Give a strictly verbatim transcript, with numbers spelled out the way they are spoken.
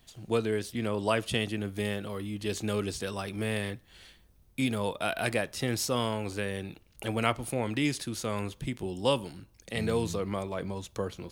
whether it's, you know, life-changing event or you just notice that, like, man, you know, I, I got ten songs and, and when I perform these two songs, people love them. And mm-hmm. those are my, like, most personal